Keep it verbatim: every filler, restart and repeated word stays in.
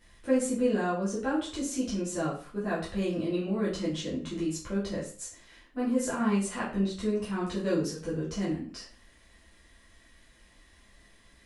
Fray Sibilla was about to seat himself without paying any more attention to these protests, when his eyes happened to encounter those of the lieutenant.